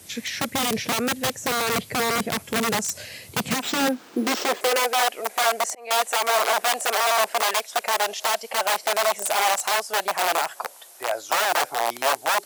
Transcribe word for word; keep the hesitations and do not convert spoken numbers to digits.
Schuppi den Schlamm mitwechseln und ich kümmere mich auch darum, dass die Kapsel ein bisschen voller wird und für ein bisschen Geld sammeln. Und auch wenn es dann immer noch von Elektriker oder Statiker reicht, dann wenigstens einmal das Haus oder die Halle nachguckt. Der Sohn der Familie wohnt